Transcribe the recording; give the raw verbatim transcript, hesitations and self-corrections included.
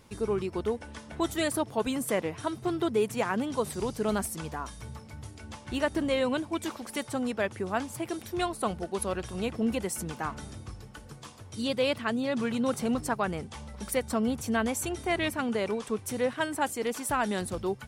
을 올리고도 호주에서 법인세를 한 푼도 내지 않은 것으로 드러났습니다. 이 같은 내용은 호주 국세청이 발표한 세금 투명성 보고서를 통해 공개됐습니다. 이에 대해 다니엘 물리노 재무차관은 국세청이 지난해 싱텔을 상대로 조치를 한 사실을 시사하면서도